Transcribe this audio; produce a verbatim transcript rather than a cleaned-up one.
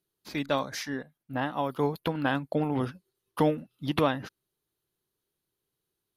隧道是南澳洲东南公路中一段。